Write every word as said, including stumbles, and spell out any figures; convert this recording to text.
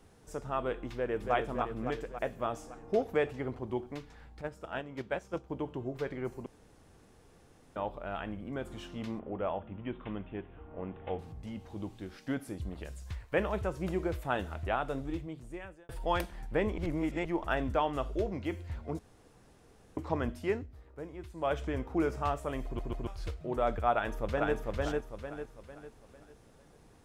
habe, ich werde jetzt weitermachen mit etwas hochwertigeren Produkten, teste einige bessere Produkte, hochwertigere Produkte, auch äh, einige E-Mails geschrieben oder auch die Videos kommentiert und auf die Produkte stürze ich mich jetzt. Wenn euch das Video gefallen hat, ja, dann würde ich mich sehr, sehr freuen, wenn ihr diesem Video einen Daumen nach oben gibt und kommentieren. Wenn ihr zum Beispiel ein cooles Haarstyling-Produkt oder gerade eins verwendet, verwendet, verwendet, verwendet, verwendet.